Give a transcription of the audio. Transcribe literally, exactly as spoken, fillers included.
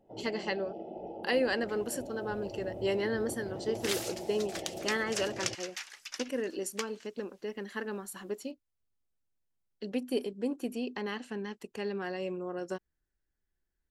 دي حاجة حلوة. ايوه انا بنبسط وانا بعمل كده، يعني انا مثلا لو شايفه اللي قدامي، يعني انا عايزه اقولك على حاجه. فاكر الاسبوع اللي فات لما قلت لك انا خارجه مع صاحبتي؟ البنت البنت دي انا عارفه انها بتتكلم عليا من ورا ده.